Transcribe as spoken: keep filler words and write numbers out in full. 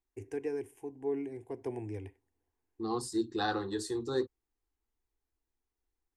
historia del fútbol en cuanto a mundiales. No, sí, claro, yo siento de